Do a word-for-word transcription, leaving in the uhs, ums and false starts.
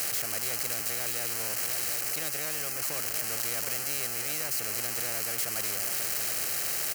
José María, quiero entregarle algo, quiero entregarle lo mejor, lo que aprendí en mi vida, se lo quiero entregar acá a Villa María.